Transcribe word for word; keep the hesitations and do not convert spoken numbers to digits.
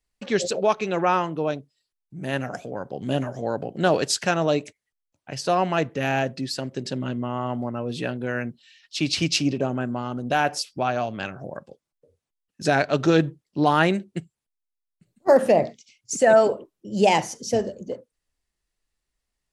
like you're walking around going, men are horrible. Men are horrible. No, it's kind of like, I saw my dad do something to my mom when I was younger, and she, he cheated on my mom. And that's why all men are horrible. Is that a good line? Perfect. So yes. So the,